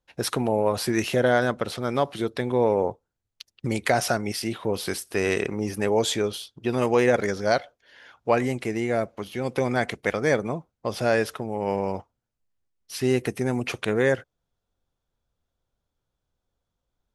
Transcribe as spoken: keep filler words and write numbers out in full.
Es como si dijera una persona, no, pues yo tengo mi casa, mis hijos, este, mis negocios, yo no me voy a ir a arriesgar. O alguien que diga, pues yo no tengo nada que perder, ¿no? O sea, es como, sí, que tiene mucho que ver.